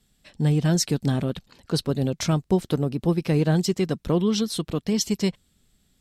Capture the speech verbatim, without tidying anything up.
на иранскиот народ. Господинот Трамп повторно ги повика иранците да продолжат со протестите